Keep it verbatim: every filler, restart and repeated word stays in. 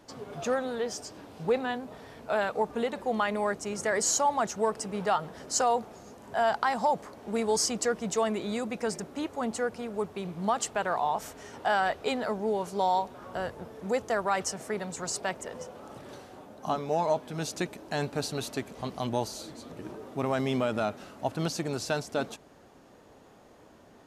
journalists, women, uh, or political minorities, there is so much work to be done. So uh, I hope we will see Turkey join the E U, because the people in Turkey would be much better off uh, in a rule of law uh, with their rights and freedoms respected. I'm more optimistic and pessimistic on, on both. What do I mean by that? Optimistic in the sense that